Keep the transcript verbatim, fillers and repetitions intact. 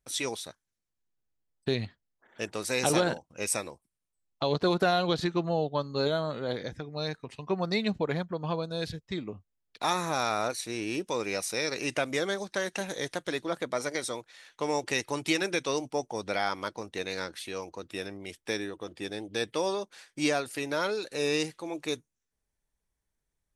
gaseosa. Sí. Entonces esa Algo, no, esa no. ¿a vos te gusta algo así como cuando eran, eh, esta como es- son como niños, por ejemplo, más o menos de ese estilo? Ajá, sí, podría ser. Y también me gustan estas, estas películas que pasan que son como que contienen de todo un poco, drama, contienen acción, contienen misterio, contienen de todo. Y al final es como que